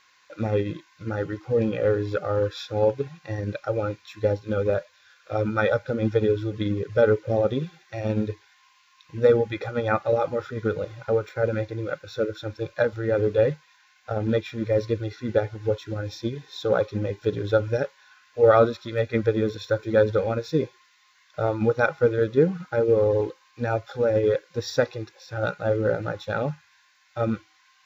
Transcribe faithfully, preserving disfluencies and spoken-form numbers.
my my recording errors are solved, and I want you guys to know that um, my upcoming videos will be better quality, and they will be coming out a lot more frequently. I will try to make a new episode of something every other day. Um, make sure you guys give me feedback of what you want to see so I can make videos of that, or I'll just keep making videos of stuff you guys don't want to see. Um, without further ado, I will now play the second Silent Library on my channel. Um,